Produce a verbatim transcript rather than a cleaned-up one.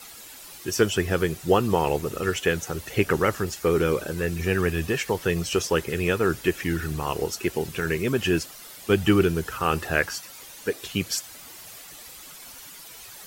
essentially having one model that understands how to take a reference photo and then generate additional things just like any other diffusion model is capable of generating images, but do it in the context that keeps